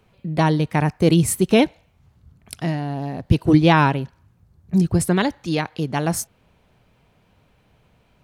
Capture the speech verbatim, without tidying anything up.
dalle caratteristiche eh, peculiari di questa malattia e dalla